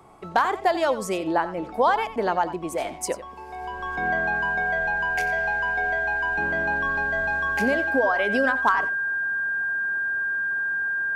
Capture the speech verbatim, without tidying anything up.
Bartali Ausella, nel cuore della Val di Bisenzio. Nel cuore di una parte